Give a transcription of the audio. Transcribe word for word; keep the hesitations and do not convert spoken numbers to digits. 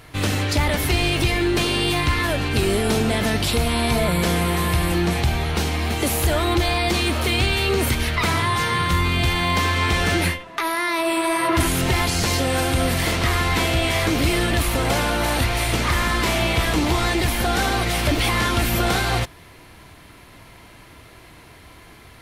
Try to figure me out, you never can. There's so many things I am. I am special, I am beautiful, I am wonderful and powerful.